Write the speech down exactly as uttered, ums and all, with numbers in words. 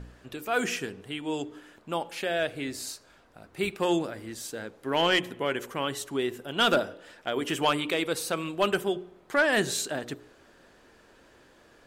devotion. He will not share his uh, people, uh, his uh, bride, the bride of Christ, with another, uh, which is why he gave us some wonderful prayers uh, to